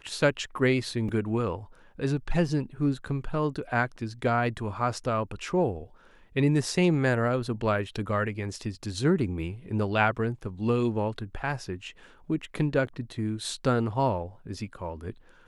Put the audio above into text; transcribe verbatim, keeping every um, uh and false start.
such grace and goodwill as a peasant who is compelled to act as guide to a hostile patrol, and in the same manner I was obliged to guard against his deserting me in the labyrinth of low vaulted passage which conducted to Stun Hall, as he called it,